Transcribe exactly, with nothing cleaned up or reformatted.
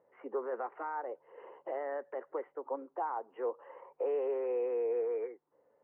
si doveva fare eh, per questo contagio. E